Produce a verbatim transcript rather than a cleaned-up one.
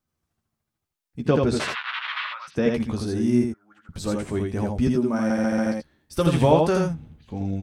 Então, pessoal, técnicos aí, o episódio foi interrompido, mas estamos de volta com